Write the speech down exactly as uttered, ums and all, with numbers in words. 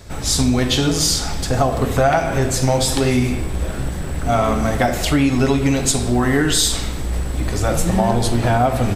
some witches to help with that. It's mostly, um, I got three little units of warriors because that's the models we have. And